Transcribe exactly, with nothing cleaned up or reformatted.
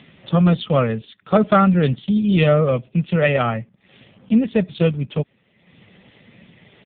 Thomas Suarez, co-founder and C E O of InterAI. In this episode, we talk